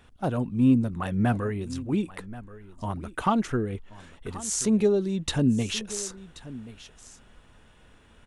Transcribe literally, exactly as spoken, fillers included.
I don't mean that my memory is weak. On the contrary, it is singularly tenacious.